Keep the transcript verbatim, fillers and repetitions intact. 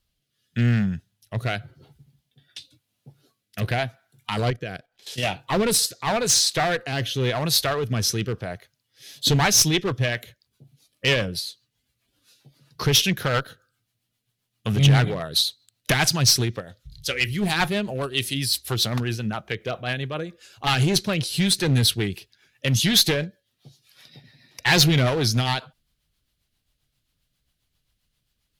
Mm, okay. Okay. I like that. Yeah. I want to, I want to start actually, I want to start with my sleeper pick. So my sleeper pick is Christian Kirk of the mm. Jaguars. That's my sleeper. So if you have him, or if he's for some reason not picked up by anybody, uh, he's playing Houston this week. And Houston, as we know, is not